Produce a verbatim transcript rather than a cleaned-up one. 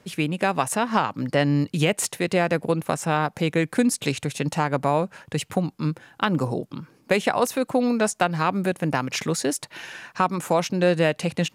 weniger Wasser haben. Denn jetzt wird ja der Grundwasserpegel künstlich durch den Tagebau, durch Pumpen angehoben. Welche Auswirkungen das dann haben wird, wenn damit Schluss ist, haben Forschende der Technischen